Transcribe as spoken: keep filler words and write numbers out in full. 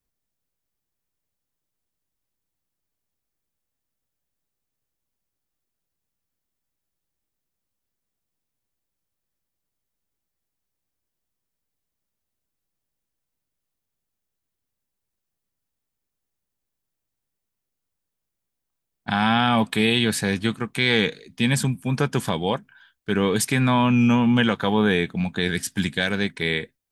Ah, ok, o sea, yo creo que tienes un punto a tu favor, pero es que no, no me lo acabo de como que de explicar de que